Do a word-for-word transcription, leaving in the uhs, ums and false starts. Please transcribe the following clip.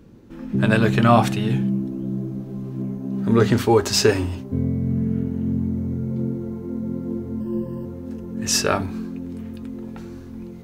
and they're looking after you. I'm looking forward to seeing you. It's um